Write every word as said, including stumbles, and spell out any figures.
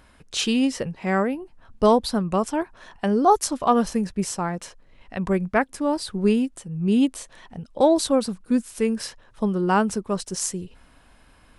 cheese and herring, bulbs and butter, and lots of other things besides, and bring back to us wheat and meat and all sorts of good things from the lands across the sea.